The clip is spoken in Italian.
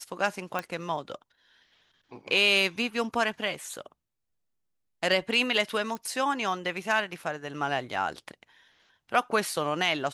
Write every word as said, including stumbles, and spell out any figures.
sfogati in qualche modo e vivi un po' represso. Reprimi le tue emozioni onde evitare di fare del male agli altri. Però questo non è la